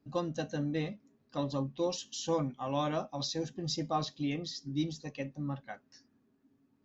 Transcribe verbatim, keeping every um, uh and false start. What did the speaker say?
en compte també que els autors són alhora els seus principals clients dins d'aquest mercat.